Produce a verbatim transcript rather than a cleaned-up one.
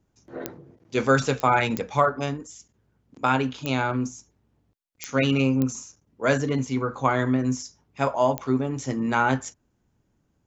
diversifying departments, body cams, trainings, residency requirements have all proven to not